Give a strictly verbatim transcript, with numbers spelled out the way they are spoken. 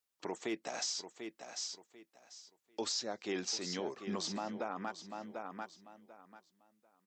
profetas, profetas, profetas. O sea que el Señor nos manda a amar, manda a amar, manda a amar, manda a amar.